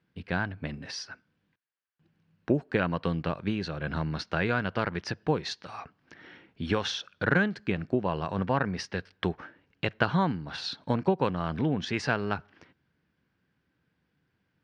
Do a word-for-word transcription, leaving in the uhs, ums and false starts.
ikään mennessä. Puhkeamatonta viisauden hammasta ei aina tarvitse poistaa. Jos röntgenkuvalla on varmistettu, että hammas on kokonaan luun sisällä,